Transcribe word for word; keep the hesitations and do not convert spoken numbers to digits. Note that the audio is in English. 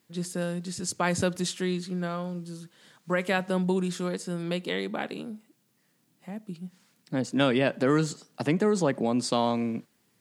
just to just to spice up the streets, you know, just break out them booty shorts and make everybody happy. Nice. No, yeah, there was, I think there was like one song